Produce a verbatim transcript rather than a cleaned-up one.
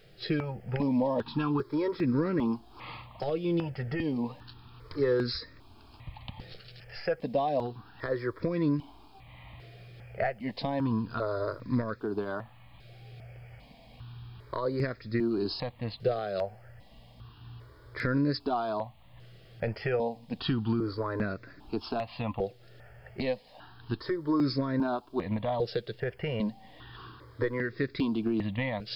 two blue marks. Now with the engine running, all you need to do is set the dial as you're pointing at your timing uh, marker there. All you have to do is set this dial, turn this dial until the two blues line up. It's that simple. If the two blues line up and the dial is set to fifteen, then you're at fifteen degrees advanced.